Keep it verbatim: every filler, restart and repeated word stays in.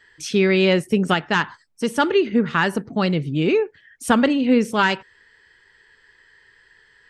interiors, things like that. So somebody who has a point of view, somebody who's like,